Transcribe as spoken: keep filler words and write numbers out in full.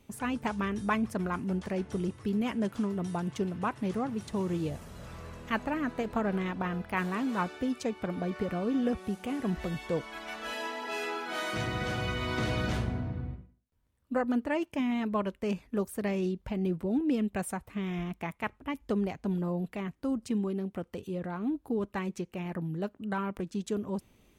ไซต์ថាបានបាញ់សម្លាប់មន្ត្រីប៉ូលីសពីរនាក់នៅក្នុងតំបន់ជនបទនៃរដ្ឋ Victoria អត្រាអតិផរណាបានកើនឡើងដល់ ពីរ.ប្រាំបីភាគរយ លើសពីការរំពឹងទុករដ្ឋមន្ត្រីការបរទេសលោកស្រី Penny Wong មានប្រសាសន៍ថាការកាត់ផ្តាច់ទំនាក់ទំនងការទូតជាមួយនឹងប្រទេសអ៊ីរ៉ង់គួរតែជាការរំលឹកដល់ប្រជាជនអូ